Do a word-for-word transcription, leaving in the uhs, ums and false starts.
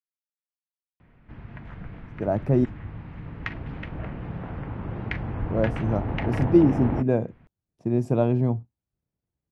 C'était la caille. Ouais, c'est ça. Mais c'est le pays, c'est le pays, là. C'est les- c'est la région.